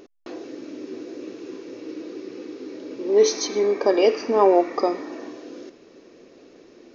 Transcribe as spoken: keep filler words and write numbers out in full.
властелин колец на окко